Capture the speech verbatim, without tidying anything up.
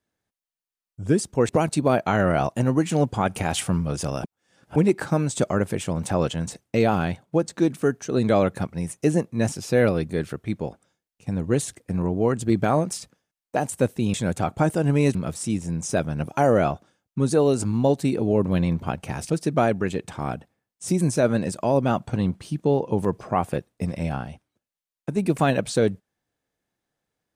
This portion is brought to you by I R L, an original podcast from Mozilla. When it comes to artificial intelligence, A I, what's good for trillion-dollar companies isn't necessarily good for people. Can the risk and rewards be balanced? That's the theme of Talk Python to Me of Season seven of I R L, Mozilla's multi-award-winning podcast, hosted by Bridget Todd. Season seven is all about putting people over profit in A I. I think you'll find episode